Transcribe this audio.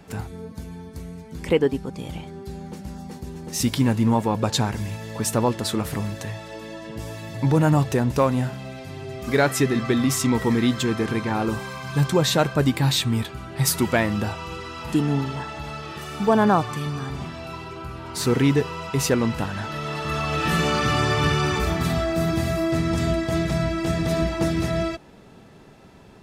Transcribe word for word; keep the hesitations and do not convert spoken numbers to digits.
Credo di potere. Si china di nuovo a baciarmi, questa volta sulla fronte. Buonanotte, Antonia. Grazie del bellissimo pomeriggio e del regalo. La tua sciarpa di cashmere è stupenda. Di nulla. Buonanotte, Emmanuel. Sorride e si allontana.